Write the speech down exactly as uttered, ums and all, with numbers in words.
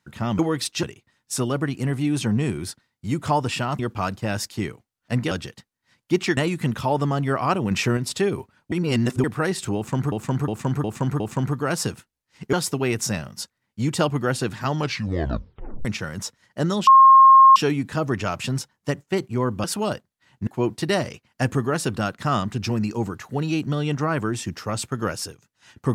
It works just celebrity interviews or news. You call the shot your podcast queue and get budget. Get your now you can call them on your auto insurance too. We mean the price tool from from from from from from, from Progressive. It's just the way it sounds. You tell Progressive how much you want insurance, and they'll show you coverage options that fit your budget. Guess what? Quote today at progressive dot com to join the over twenty-eight million drivers who trust Progressive.